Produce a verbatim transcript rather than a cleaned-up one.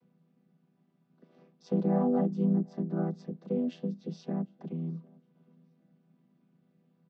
Сериал одиннадцать двадцать три шестьдесят три.